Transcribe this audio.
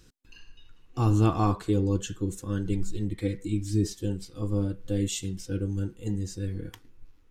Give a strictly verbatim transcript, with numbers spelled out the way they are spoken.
Other archaeological findings indicate the existence of a Dacian settlement in this area.